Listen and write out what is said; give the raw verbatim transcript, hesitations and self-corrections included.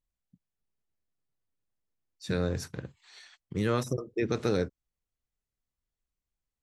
知らないですかね。箕輪さんっていう方がやっ